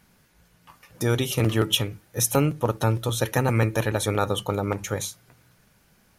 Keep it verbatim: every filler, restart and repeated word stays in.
De origen Jurchen, están por tanto cercanamente relacionados con la manchúes.